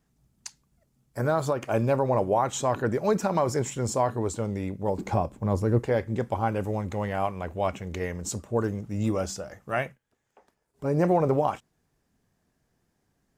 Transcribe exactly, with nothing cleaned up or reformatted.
And then I was like, I never want to watch soccer. The only time I was interested in soccer was during the World Cup, when I was like, okay, I can get behind everyone going out and like watching a game and supporting the U S A, right? But I never wanted to watch.